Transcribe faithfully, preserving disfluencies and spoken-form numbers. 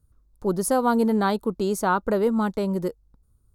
புதுசா வாங்கின நாய்க்குட்டி சாப்பிடவே மாட்டேங்குது.